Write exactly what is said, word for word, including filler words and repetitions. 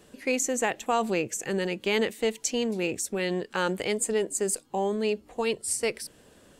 Decreases at twelve weeks, and then again at fifteen weeks when um, the incidence is only zero point six.